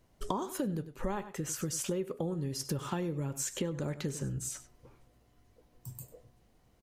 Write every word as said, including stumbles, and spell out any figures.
Often the practice for slave owners to hire out skilled artisans.